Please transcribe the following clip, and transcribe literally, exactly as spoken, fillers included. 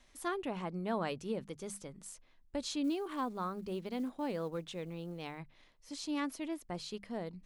Sandra had no idea of the distance, but she knew how long David and Hoyle were journeying there, so she answered as best she could.